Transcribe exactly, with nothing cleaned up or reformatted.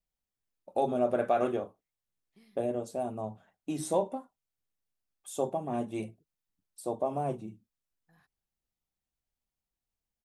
o me lo preparo yo. Pero, o sea, no. Y sopa, sopa Maggi, sopa Maggi.